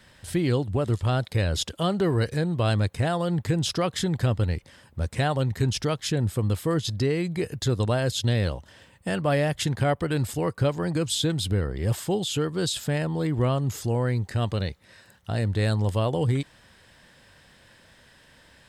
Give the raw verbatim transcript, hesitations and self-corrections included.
Field Weather Podcast, underwritten by McAllen Construction Company. McAllen Construction, from the first dig to the last nail. And by Action Carpet and Floor Covering of Simsbury, a full-service, family-run flooring company. I am Dan Lovallo. He...